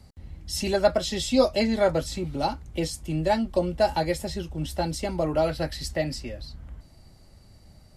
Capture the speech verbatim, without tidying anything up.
Si la depreciació és irreversible, es tindrà en compte aquesta circumstància en valorar les existències.